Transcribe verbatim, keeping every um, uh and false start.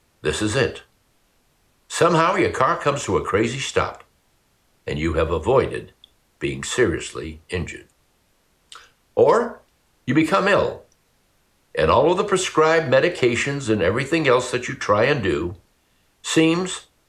This is it. Somehow your car comes to a crazy stop, and you have avoided being seriously injured. Or you become ill, and all of the prescribed medications and everything else that you try and do seems